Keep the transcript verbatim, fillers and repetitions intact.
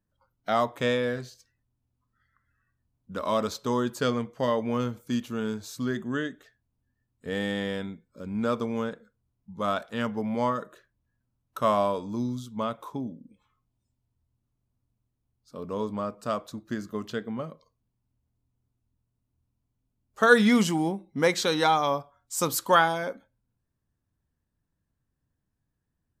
Outkast, The Art of Storytelling Part One featuring Slick Rick, and another one by Amber Mark called Lose My Cool. So those are my top two picks. Go check them out. Per usual, make sure y'all subscribe,